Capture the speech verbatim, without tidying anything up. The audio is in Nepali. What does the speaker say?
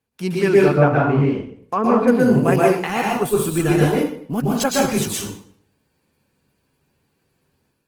किनमेल गर्दा पनि अमेजन मोबाइल एपको सुविधाले म चकित छु।